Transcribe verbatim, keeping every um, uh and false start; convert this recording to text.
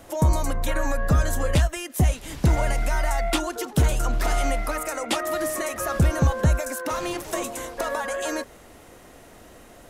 form, I'ma get them regardless, whatever it take. Do what I gotta, I do what you can't. I'm cutting the grass, gotta watch for the snakes. I've been in my bag, I can spot me a fake. Thought about the image.